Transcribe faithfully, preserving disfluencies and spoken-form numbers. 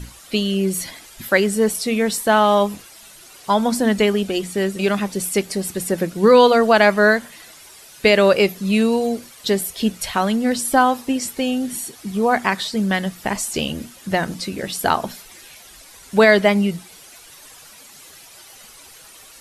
these phrases to yourself almost on a daily basis. You don't have to stick to a specific rule or whatever. Pero if you just keep telling yourself these things, you are actually manifesting them to yourself. Where then you